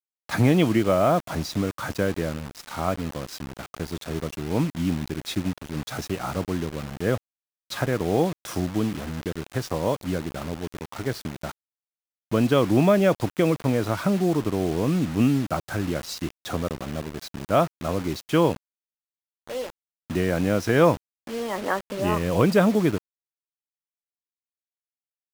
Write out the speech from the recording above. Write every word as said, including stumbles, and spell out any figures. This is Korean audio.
당연히 우리가 관심을 가져야 되는 사안인 것 같습니다. 그래서 저희가 좀 이 문제를 지금부터 좀 자세히 알아보려고 하는데요. 차례로 두 분 연결을 해서 이야기 나눠보도록 하겠습니다. 먼저 루마니아 국경을 통해서 한국으로 들어온 문 나탈리아 씨 전화로 만나보겠습니다. 나와 계시죠? 네. 네, 안녕하세요. 네, 안녕하세요. 네, 언제 한국에 들...